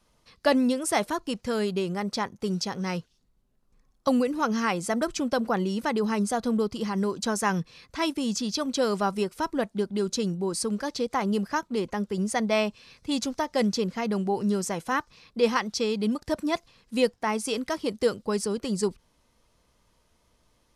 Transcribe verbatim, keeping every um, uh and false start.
Cần những giải pháp kịp thời để ngăn chặn tình trạng này. Ông Nguyễn Hoàng Hải, Giám đốc Trung tâm Quản lý và Điều hành Giao thông Đô thị Hà Nội cho rằng, thay vì chỉ trông chờ vào việc pháp luật được điều chỉnh bổ sung các chế tài nghiêm khắc để tăng tính răn đe, thì chúng ta cần triển khai đồng bộ nhiều giải pháp để hạn chế đến mức thấp nhất việc tái diễn các hiện tượng quấy rối tình dục